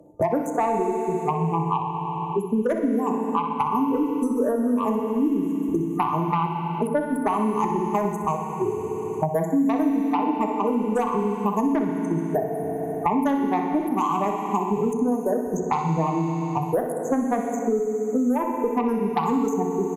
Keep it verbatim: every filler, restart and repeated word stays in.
Der Rückstau löst sich langsam auf. Bis zum dritten März hat Bahn und P D L nun eine Friedensfrist vereinbart. Es wird bis dahin also kein Streit geben. Stattdessen wollen sich beide Parteien wieder an den Verhandlungstisch setzen. Dann soll über kürzere Arbeitszeiten und mehr Geld gesprochen werden, was jetzt schon feststeht. Im März bekommen die Bahnbeschäftigten